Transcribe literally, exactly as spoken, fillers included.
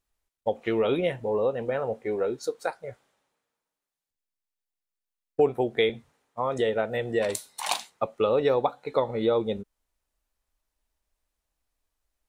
Một triệu rưỡi nha, bộ lửa này em bán là một triệu rưỡi, xuất sắc nha, full phụ kiện. Đó, vậy là anh em về ập lửa vô, bắt cái con này vô nhìn